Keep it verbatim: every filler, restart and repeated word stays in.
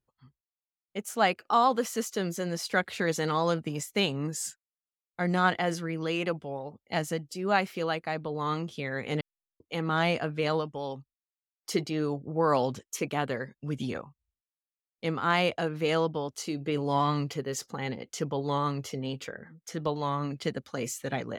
It's like all the systems and the structures and all of these things are not as relatable as a, do I feel like I belong here? And am I available to do world together with you? Am I available to belong to this planet, to belong to nature, to belong to the place that I live?